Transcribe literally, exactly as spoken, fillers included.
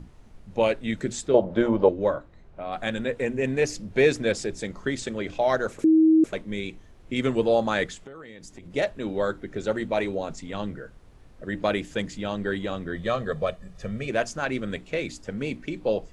but you could still do the work. Uh, and in, in, in this business, it's increasingly harder for like me, even with all my experience, to get new work because everybody wants younger. Everybody thinks younger, younger, younger. But to me, that's not even the case. To me, people